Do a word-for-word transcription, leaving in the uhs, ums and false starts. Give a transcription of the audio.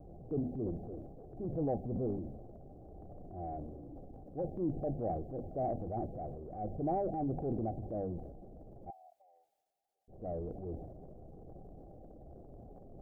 simply people of the booth. Um, what's the top right? Let's start off with that, shall we? Uh, tonight I'm recording an episode, uh, so it was